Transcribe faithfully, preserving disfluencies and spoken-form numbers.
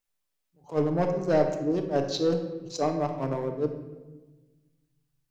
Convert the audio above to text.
مکالمات ضبط‌شده بچه، دوستان و خانواده